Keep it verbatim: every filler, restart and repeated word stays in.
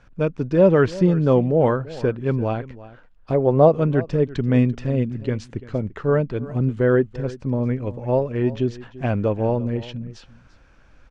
That the dead are seen no more, said Imlac, I will not undertake to maintain against the concurrent and unvaried testimony of all ages and of all nations.